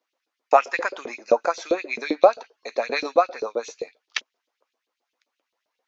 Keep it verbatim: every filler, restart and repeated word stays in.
Partekaturik daukazue gidoi bat eta eredu bat edo beste.